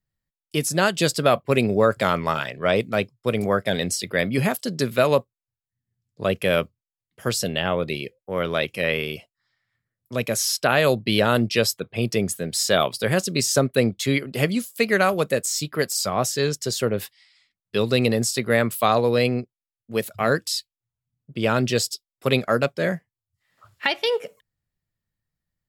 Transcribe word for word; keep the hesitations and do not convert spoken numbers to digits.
it's not just about putting work online, right? Like putting work on Instagram. You have to develop like a personality or like a like a style beyond just the paintings themselves. There has to be something to. Have you figured out what that secret sauce is to sort of building an Instagram following with art beyond just putting art up there? I think